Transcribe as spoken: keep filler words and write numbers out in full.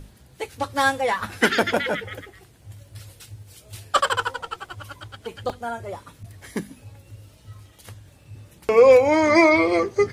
TikTok na lang kaya. TikTok na lang kaya.